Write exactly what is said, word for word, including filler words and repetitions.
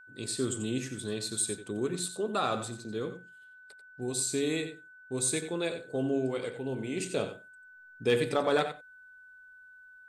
em seus nichos, né, em seus setores, com dados, entendeu? Você, você como é- como economista, deve trabalhar